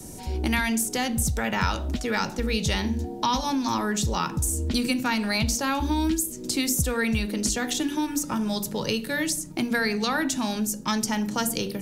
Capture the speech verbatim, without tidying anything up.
and are instead spread out throughout the region, all on large lots. You can find ranch-style homes, two-story new construction homes on multiple acres, and very large homes on ten plus acres.